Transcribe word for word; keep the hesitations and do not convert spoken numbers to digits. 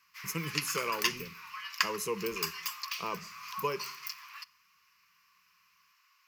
He said all weekend. I was so busy. Uh, but